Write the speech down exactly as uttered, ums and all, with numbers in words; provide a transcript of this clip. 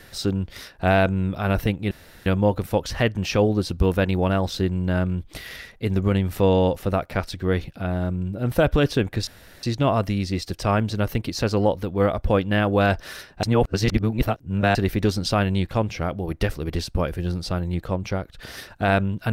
and um, and I think you know Morgan Fox head and shoulders above anyone else in um, in the running for for that category. Um, and fair play to him, because he's not had the easiest of times, and I think it says a lot that we're at a point now where, as your if he doesn't sign a new contract, well, we'd definitely be disappointed if he doesn't sign a new contract. Um, and